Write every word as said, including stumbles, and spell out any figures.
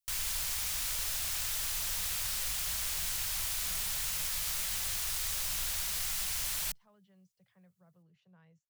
Intelligence to kind of revolutionize